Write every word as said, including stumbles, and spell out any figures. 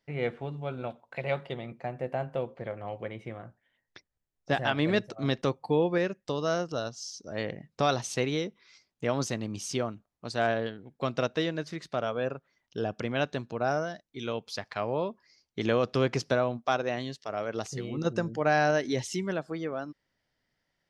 Sí, de fútbol no creo que me encante tanto, pero no, buenísima. O O sea, a sea, mí me, t- me buenísima. tocó ver todas las, eh, toda la serie, digamos, en emisión. O sea, contraté yo Netflix para ver la primera temporada y luego pues, se acabó. Y luego tuve que esperar un par de años para ver la Sí, segunda sí. temporada y así me la fui llevando.